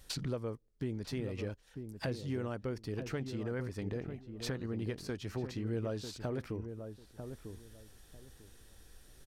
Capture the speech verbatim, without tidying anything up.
love of being the teenager, being the teenager as you and I both did. At twenty, you know everything, don't you? Certainly when you get to thirty, forty, you realise how little.